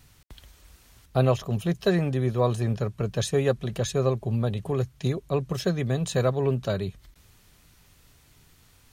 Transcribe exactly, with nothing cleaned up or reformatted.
En els conflictes individuals d'interpretació i aplicació del conveni col·lectiu, el procediment serà voluntari.